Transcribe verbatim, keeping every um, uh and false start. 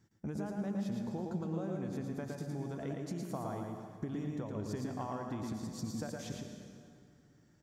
And as I've mentioned, Qualcomm alone has invested more than eighty-five billion dollars in R and D since its inception.